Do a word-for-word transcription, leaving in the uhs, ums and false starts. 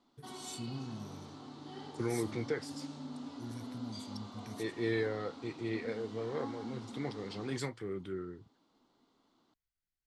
selon, heu, Selon le selon contexte. exactement, selon le contexte. Et et heu et et heu, bah, voilà, moi moi justement, j'ai j'ai un exemple, de